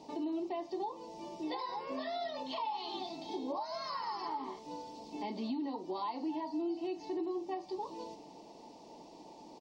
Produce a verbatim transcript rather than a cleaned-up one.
The Moon Festival? The mooncake! Wow! And do you know why we have mooncakes for the Moon Festival?